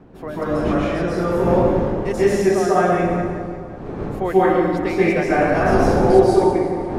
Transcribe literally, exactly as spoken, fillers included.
This is signing for the states that has also